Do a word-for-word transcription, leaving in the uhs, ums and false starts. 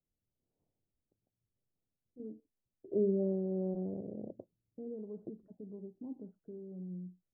Oui. Et euh, elle, elle refuse catégoriquement parce que